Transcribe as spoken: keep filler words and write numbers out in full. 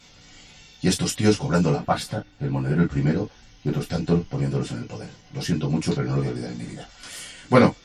Y estos tíos cobrando la pasta, el monedero el primero, y otros tantos poniéndolos en el poder. Lo siento mucho, pero no lo voy a olvidar en mi vida. Bueno,